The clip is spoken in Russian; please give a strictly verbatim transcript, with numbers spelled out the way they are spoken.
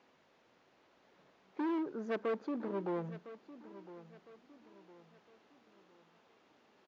Фильм «Заплати другому».